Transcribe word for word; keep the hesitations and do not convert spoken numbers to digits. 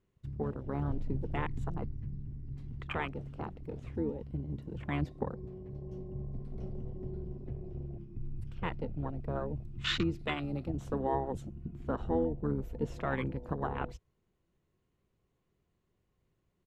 port around to the backside to try and get the cat to go through it and into the transport. The cat didn't want to go. She's banging against the walls. The whole roof is starting to collapse.